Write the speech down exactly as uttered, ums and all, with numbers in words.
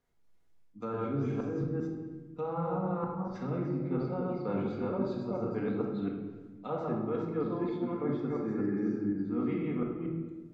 Bah, je savais pas. C'est vrai que dit comme ça, bah, je savais pas que ça s'appelait pas The. Ah, c'est une bonne idée aussi, parce que je crois que ça, c'est c'est The River.